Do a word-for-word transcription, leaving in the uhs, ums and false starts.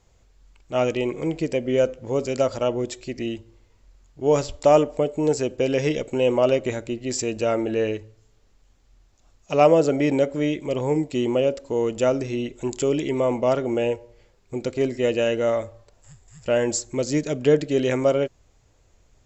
नाज़रीन, उनकी तबीयत बहुत ज़्यादा ख़राब हो चुकी थी। वो हस्पताल पहुंचने से पहले ही अपने मालिक हकीकी से जा मिले। अल्लामा ज़मीर नकवी मरहूम की मैयत को जल्द ही अंचोली इमाम बारग में मुंतकिल किया जाएगा। फ्रेंड्स, मज़ीद अपडेट के लिए हमारे